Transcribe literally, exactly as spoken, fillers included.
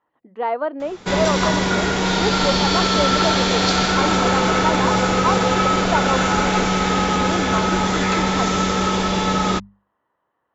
ड्रायव्हरने शेअर ऑटोमध्ये खूप लोकांना सोडले होते आणि मला बसायला अनेक जागा होती. म्हणून माझी चिडचिड झाली.